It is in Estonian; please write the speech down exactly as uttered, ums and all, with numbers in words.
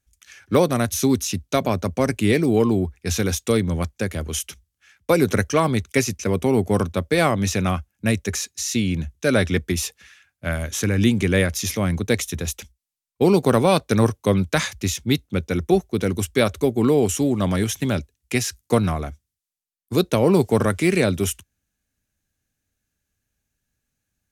Loodan, et suutsid tabada pargi eluolu ja sellest toimuvat tegevust. Paljud reklaamid käsitlevad olukorda peamisena, näiteks siin teleklipis. Selle lingi leiad siis loengu tekstidest. Olukorra vaatenurk on tähtis mitmetel puhkudel, kus pead kogu loo suunama just nimelt keskkonnale. Võta olukorra kirjeldust